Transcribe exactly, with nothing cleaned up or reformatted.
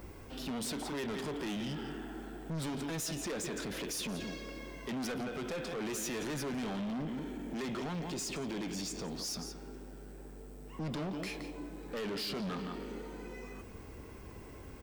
qui ont secoué notre pays nous ont incité à cette réflexion et nous avons peut-être laissé résonner en nous les grandes questions de l'existence. Où donc est le chemin ?